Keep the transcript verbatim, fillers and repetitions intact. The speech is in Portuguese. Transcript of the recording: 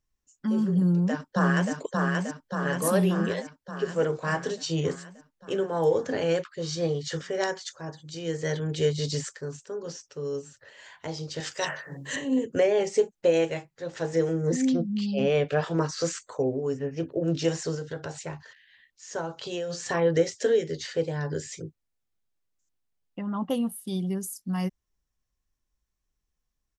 Uhum, Da sim, Páscoa sim, para sim. agorinha, que foram quatro dias. E numa outra época, gente, o feriado de quatro dias era um dia de descanso tão gostoso. A gente ia ficar, né, você pega pra fazer um Uhum. skincare, pra arrumar suas coisas, e um dia você usa pra passear. Só que eu saio destruída de feriado, assim. Eu não tenho filhos, mas